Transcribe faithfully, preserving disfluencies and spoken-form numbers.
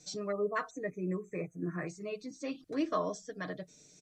where we've absolutely no faith in the housing agency. We've all submitted a